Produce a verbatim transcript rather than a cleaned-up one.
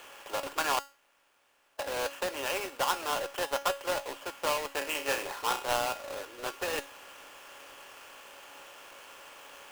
ثاني عيد عندنا ثلاثة قتلى وستة وثلاثين جريح، معناتها